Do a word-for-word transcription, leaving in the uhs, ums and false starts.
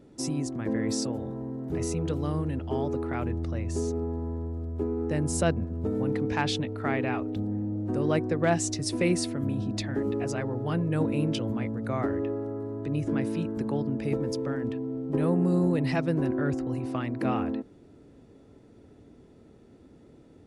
seized my very soul. I seemed alone in all the crowded place. Then sudden, one compassionate cried out, though like the rest his face from me he turned, as I were one no angel might regard. Beneath my feet the golden pavements burned. No moo in heaven than earth will he find God.